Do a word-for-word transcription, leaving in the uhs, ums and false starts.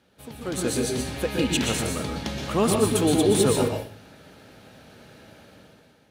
Processes for each customer. Craftsman tools also offer